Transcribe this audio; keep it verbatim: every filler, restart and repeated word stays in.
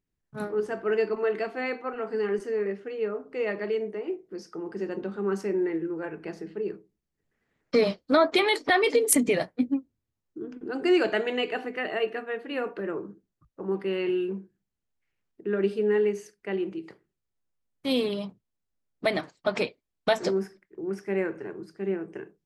Ah, O sea, porque como el café por lo general se bebe frío, queda caliente, pues como que se te antoja más en el lugar que hace frío. sí, no, tiene, también tiene sentido. Ujú. Ujú. Aunque digo, también hay café, ca- hay café frío, pero como que el, el original es calientito. Sí, bueno, ok, basta. Bus- buscaré otra, buscaré otra.